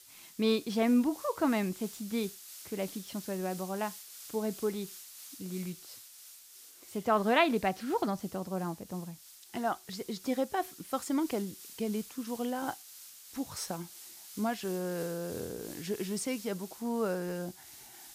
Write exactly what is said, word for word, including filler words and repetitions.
Mais j'aime beaucoup quand même cette idée que la fiction soit d'abord là pour épauler les luttes. Cet ordre-là, il n'est pas toujours dans cet ordre-là, en fait, en vrai. Alors, je ne dirais pas forcément qu'elle, qu'elle est toujours là pour ça. Moi, je, je, je sais qu'il y a beaucoup euh,